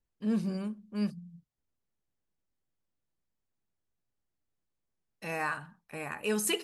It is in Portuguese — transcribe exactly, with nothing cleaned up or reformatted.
Uhum, uhum. É, é. Eu sei que